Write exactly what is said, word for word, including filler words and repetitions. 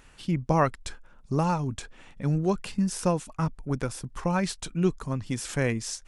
He barked loud and woke himself up with a surprised look on his face.